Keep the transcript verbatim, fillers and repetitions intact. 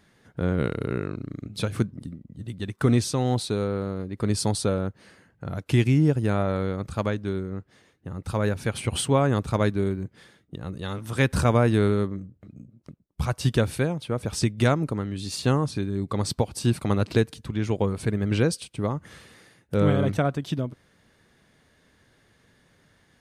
Euh, il faut, il y a des connaissances, euh, des connaissances à, à acquérir. Il y a un travail de, il y a un travail à faire sur soi. Il y a un travail de, de il, y a un, il y a un vrai travail euh, pratique à faire. Tu vois, faire ses gammes comme un musicien, c'est, ou comme un sportif, comme un athlète qui tous les jours euh, fait les mêmes gestes. Tu vois. Euh, ouais, la Karate Kid un peu.